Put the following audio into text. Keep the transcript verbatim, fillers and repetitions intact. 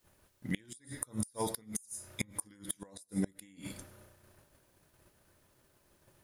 Music consultants include Rusty McGee.